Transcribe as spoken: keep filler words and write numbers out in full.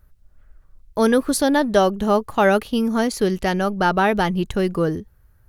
অনুশোচনাত দগ্ধ খৰগসিংহই চুলতানক বাবাৰ বান্ধি থৈ গল